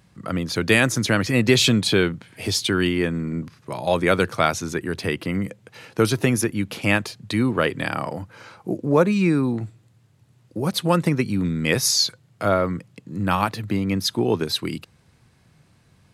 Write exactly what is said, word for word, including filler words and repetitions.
I mean, so dance and ceramics, in addition to history and all the other classes that you're taking, those are things that you can't do right now. What do you, what's one thing that you miss um, not being in school this week?